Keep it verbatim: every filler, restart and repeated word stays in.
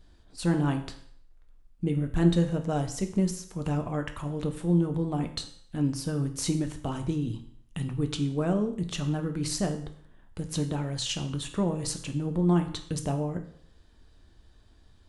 Sir Knight, be repentive of thy sickness, for thou art called a full noble knight, and so it seemeth by thee. And wit ye well, it shall never be said that Sir Darras shall destroy such a noble knight as thou art.